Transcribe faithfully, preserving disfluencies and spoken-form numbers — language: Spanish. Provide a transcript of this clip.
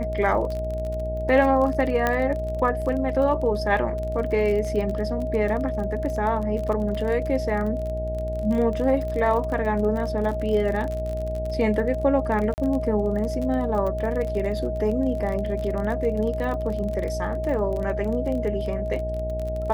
clavos. Pero me gustaría ver cuál fue el método que usaron, porque siempre son piedras bastante pesadas y por mucho de que sean muchos esclavos cargando una sola piedra, siento que colocarlo como que una encima de la otra requiere su técnica y requiere una técnica pues interesante o una técnica inteligente